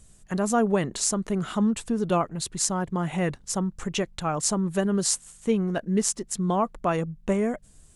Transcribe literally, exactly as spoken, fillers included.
And as I went, something hummed through the darkness beside my head, some projectile, some venomous thing that missed its mark by a bare